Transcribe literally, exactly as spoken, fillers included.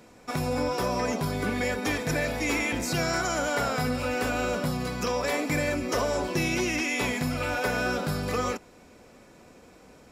Hoy me